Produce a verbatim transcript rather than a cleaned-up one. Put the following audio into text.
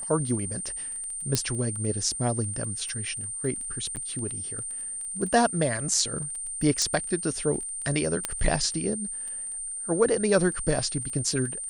argument. Mister Wegg made a smiling demonstration of great perspicuity here. Would that man, sir, be expected to throw any other capacity in? Or would any other capacity be considered